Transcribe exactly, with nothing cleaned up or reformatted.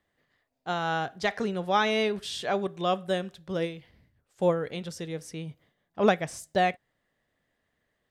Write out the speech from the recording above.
Uh, Jacqueline Ovalle, which I would love them to play for Angel City F C. I would like a stack.